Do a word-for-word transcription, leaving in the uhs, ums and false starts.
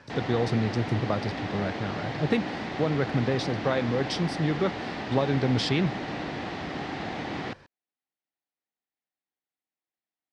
But we also need to think about these people right now, right? I think one recommendation is Brian Merchant's new book, Blood in the Machine.